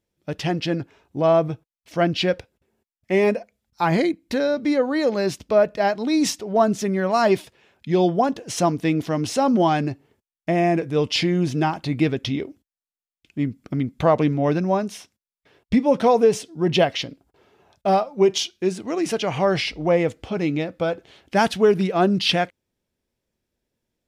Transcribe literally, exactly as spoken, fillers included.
attention, love, friendship. And I hate to be a realist, but at least once in your life, you'll want something from someone and they'll choose not to give it to you. I mean, I mean, probably more than once. People call this rejection, uh, which is really such a harsh way of putting it, but that's where the unchecked